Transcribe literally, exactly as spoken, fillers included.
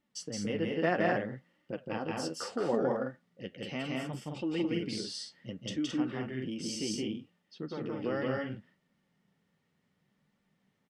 So they made it better, but at its core, it came from Polybius in two hundred B C. So we're going to learn